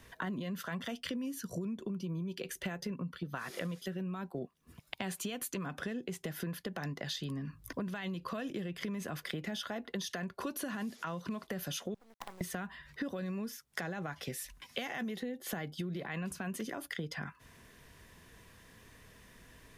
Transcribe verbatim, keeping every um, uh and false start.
an ihren Frankreich-Krimis rund um die Mimikexpertin und Privatermittlerin Margot. Erst jetzt im April ist der fünfte Band erschienen. Und weil Nicole ihre Krimis auf Kreta schreibt, entstand kurzerhand auch noch der verschrobene Kommissar Hieronymus Galavakis. Er ermittelt seit Juli einundzwanzig auf Kreta.